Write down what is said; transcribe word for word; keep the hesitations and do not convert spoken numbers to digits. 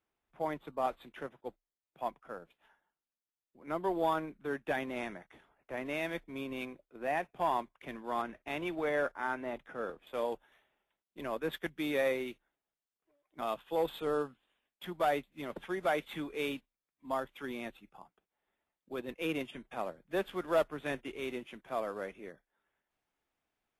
points about centrifugal pump curves. Number one, they're dynamic. Dynamic meaning that pump can run anywhere on that curve. So, you know, this could be a uh, Flowserve two by, you know, three by two eight Mark three ANSI pump with an eight inch impeller. This would represent the eight inch impeller right here.